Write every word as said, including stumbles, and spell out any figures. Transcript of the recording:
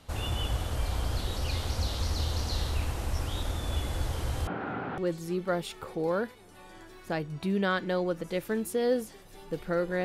With ZBrush Core, so I do not know what the difference is. The program